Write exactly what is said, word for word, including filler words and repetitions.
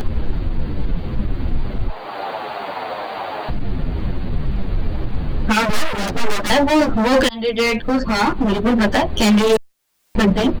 हाँ वो वो कैंडिडेट को हाँ बिल्कुल पता है कैंडिडेट करते हैं